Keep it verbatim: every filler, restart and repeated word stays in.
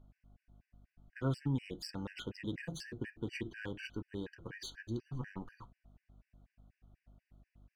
Разумеется, наша делегация предпочитает, чтобы это происходило в рамках